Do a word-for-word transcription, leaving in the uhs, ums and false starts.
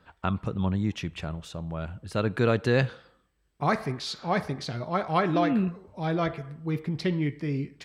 and put them on a YouTube channel somewhere. Is that a good idea? I think so. I think so. I, I like. Mm. I like. We've continued the